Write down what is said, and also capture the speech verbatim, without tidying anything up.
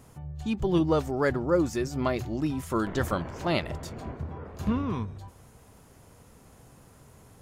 People who love red roses might leave for a different planet. Hmm.